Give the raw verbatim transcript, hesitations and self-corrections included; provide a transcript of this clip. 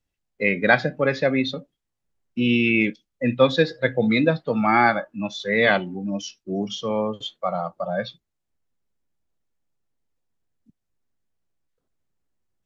Eh, gracias por ese aviso. Y entonces, ¿recomiendas tomar, no sé, algunos cursos para, para eso?